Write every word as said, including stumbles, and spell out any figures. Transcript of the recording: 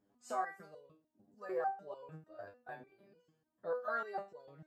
Sorry for the late upload, but I mean, or early upload.